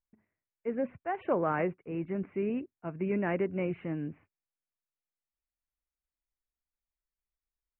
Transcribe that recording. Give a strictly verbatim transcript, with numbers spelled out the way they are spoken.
is a specialized agency of the United Nations.